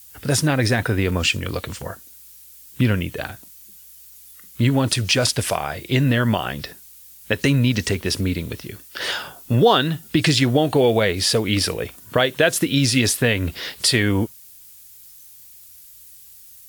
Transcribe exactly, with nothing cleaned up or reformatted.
But that's not exactly the emotion you're looking for. You don't need that. You want to justify in their mind that they need to take this meeting with you. One, because you won't go away so easily, right? That's the easiest thing to